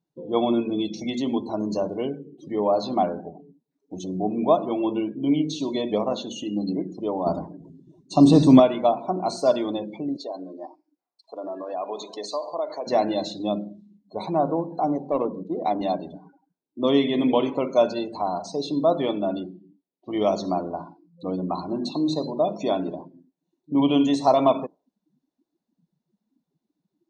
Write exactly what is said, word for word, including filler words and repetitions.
영혼은 능히 죽이지 못하는 자들을 두려워하지 말고 오직 몸과 영혼을 능히 지옥에 멸하실 수 있는 이를 두려워하라. 참새 두 마리가 한 아사리온에 팔리지 않느냐. 그러나 너희 아버지께서 허락하지 아니하시면 그 하나도 땅에 떨어지지 아니하리라. 너희에게는 머리털까지 다 세신 바 되었나니 두려워하지 말라. 너희는 많은 참새보다 귀하니라. 누구든지 사람 앞에